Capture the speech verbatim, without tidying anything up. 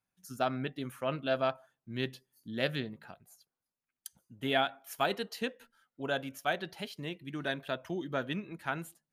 zusammen mit dem Frontlever mit leveln kannst. Der zweite Tipp oder die zweite Technik, wie du dein Plateau überwinden kannst,